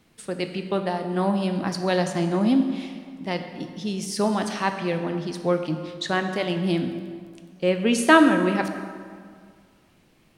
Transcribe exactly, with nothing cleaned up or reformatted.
for the people that know him as well as I know him, that he's so much happier when he's working. So I'm telling him, every summer we have